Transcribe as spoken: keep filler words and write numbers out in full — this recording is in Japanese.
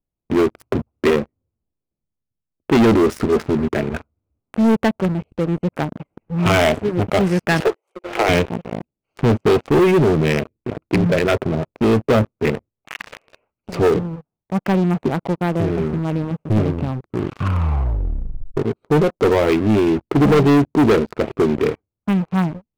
を作って、で、夜を過ごすみたいな。贅沢な一人時間ですね。はい。なんか、静かな。はい。そうそう、そういうのをね、やってみたいなってのはずっとあって、そう。わ、うん、かります。憧れが始まりますね、うん、キャンプ。そうなった場合に、車で行くじゃないですか、一人で。はいはい。